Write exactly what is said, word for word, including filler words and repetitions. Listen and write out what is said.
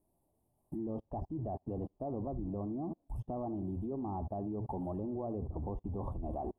Los casitas del estado babilonio usaban el idioma acadio como lengua de propósito general.